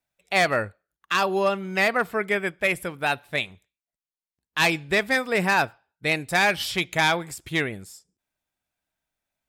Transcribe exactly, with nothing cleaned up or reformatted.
Ever. I will never forget the taste of that thing. I definitely had the entire Chicago experience.